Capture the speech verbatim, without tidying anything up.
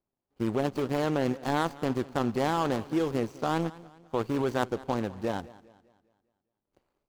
He went to him and asked him to come down and heal his son, for he was at the point of death.